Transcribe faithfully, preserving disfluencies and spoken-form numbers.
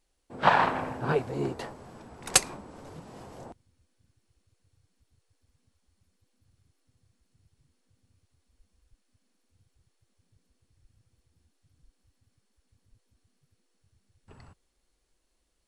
Ai vet.